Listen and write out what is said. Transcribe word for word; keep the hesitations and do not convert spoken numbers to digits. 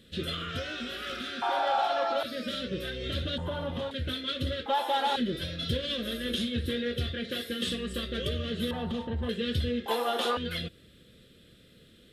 Pra caralho, porra, neguinho, se liga, presta atenção, saca de uma gira, vou pra fazer assim, pela